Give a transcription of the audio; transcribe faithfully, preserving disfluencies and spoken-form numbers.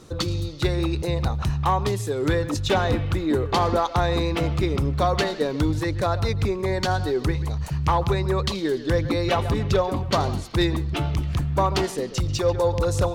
D J in a, a miss a red stripe beer or a Heineken. Cause reggae music are the king in a the ring. And when you hear reggae, you have to jump and spin. But me say teach you about the sound.